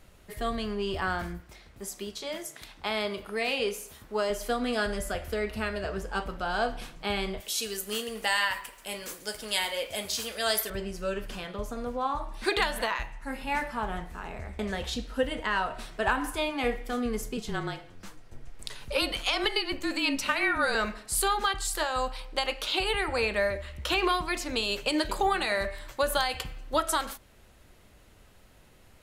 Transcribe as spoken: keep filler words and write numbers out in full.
filming the um, the speeches, and Grace was filming on this like third camera that was up above, and she was leaning back and looking at it, and she didn't realize there were these votive candles on the wall. Who does that? Her hair caught on fire, and like she put it out, but I'm standing there filming the speech, and I'm like, it emanated through the entire room, so much so that a cater waiter came over to me in the corner, was like, "What's on